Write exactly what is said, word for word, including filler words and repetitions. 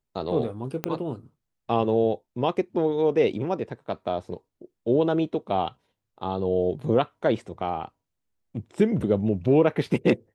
あの、そうだよ、負けプラま、どうなの？あの、マーケットで今まで高かった、その、大波とか、あの、ブラックアイスとか、全部がもう暴落して